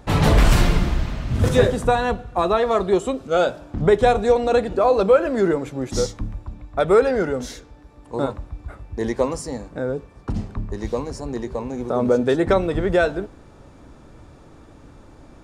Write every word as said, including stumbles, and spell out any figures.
sekiz tane aday var diyorsun. Evet. Bekar diyor onlara gitti. Allah böyle mi yürüyormuş bu işler? Ha böyle mi yürüyormuş? Oğlum ha. Delikanlısın ya. Evet. Delikanlıysan delikanlı gibi. Tamam ben delikanlı gibi geldim.